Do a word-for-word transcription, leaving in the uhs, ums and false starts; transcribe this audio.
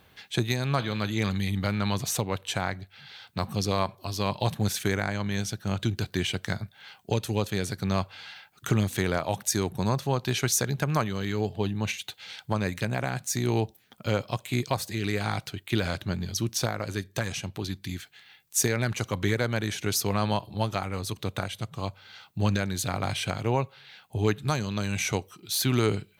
És egy ilyen nagyon nagy élmény bennem az a szabadságnak az a, az a atmoszférája, ami ezeken a tüntetéseken ott volt, vagy ezeken a különféle akciókon ott volt, és hogy szerintem nagyon jó, hogy most van egy generáció, aki azt éli át, hogy ki lehet menni az utcára. Ez egy teljesen pozitív cél, nem csak a béremelésről szól, hanem a magára az oktatásnak a modernizálásáról, hogy nagyon-nagyon sok szülő,